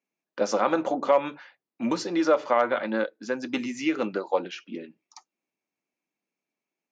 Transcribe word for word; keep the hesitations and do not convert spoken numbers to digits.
Das Rahmenprogramm muss in dieser Frage eine sensibilisierende Rolle spielen.